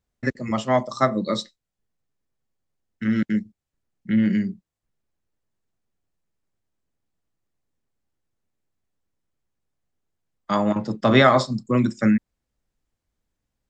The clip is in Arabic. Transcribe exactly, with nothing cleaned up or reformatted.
ده كان مشروع تخرج اصلا. امم. امم. او انت الطبيعه اصلا تكونوا بتفننوا.